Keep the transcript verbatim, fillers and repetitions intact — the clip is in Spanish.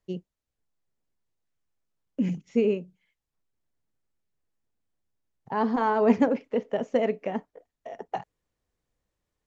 Sí, ajá, bueno, viste, está cerca.